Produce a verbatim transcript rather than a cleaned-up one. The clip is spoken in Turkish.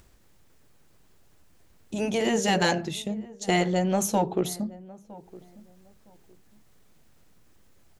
İngilizceden düşün. C L nasıl okursun?